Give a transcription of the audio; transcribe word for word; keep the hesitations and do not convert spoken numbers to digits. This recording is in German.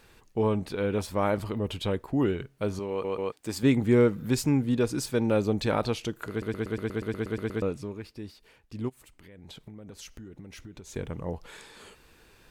Und äh, das war einfach immer total cool. Also deswegen, wir wissen, wie das ist, wenn da so ein Theaterstück so richtig die Luft brennt und man das spürt. Man spürt das ja dann auch.